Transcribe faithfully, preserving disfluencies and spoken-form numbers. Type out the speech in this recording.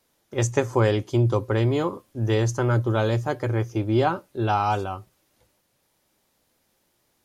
Este fue el quinto premio de esta naturaleza que recibía la Ala.